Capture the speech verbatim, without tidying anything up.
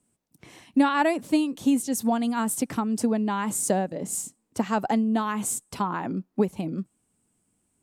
You know, I don't think he's just wanting us to come to a nice service, to have a nice time with him.